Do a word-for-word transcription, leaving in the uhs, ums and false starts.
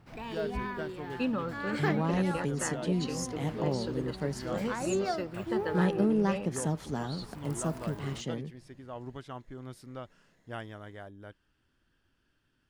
Why I've been seduced at all in the first place. My own lack of self-love and self-compassion. iki bin sekiz Avrupa Şampiyonası'nda yan yana geldiler.